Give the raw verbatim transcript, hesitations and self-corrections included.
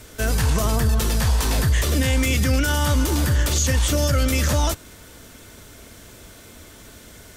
نمیدونم چطور میخواد